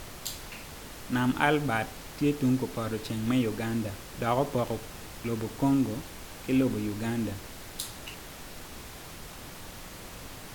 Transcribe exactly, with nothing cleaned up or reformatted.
Nam Albert tye tung kupoto ceng me Uganda dok opoko lobo Congo ki lobo Uganda.